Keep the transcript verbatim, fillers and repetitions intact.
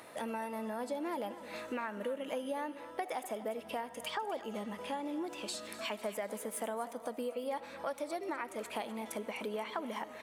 أمانا وجمالا. مع مرور الأيام بدأت البركة تتحول إلى مكان مدهش، حيث زادت الثروات الطبيعية وتجمعت الكائنات البحرية حولها.